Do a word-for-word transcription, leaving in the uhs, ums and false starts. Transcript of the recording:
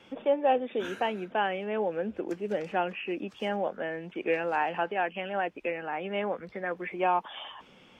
现在就是一半一半，因为我们组基本上是一天我们几个人来，然后第二天另外几个人来，因为我们现在不是要